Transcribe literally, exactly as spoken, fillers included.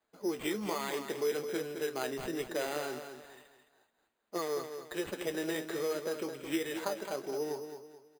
would you mind 뭐 이런 표현들 많이 쓰니까 어 그래서 걔네는 그거 갖다 좀 이해를 하더라고.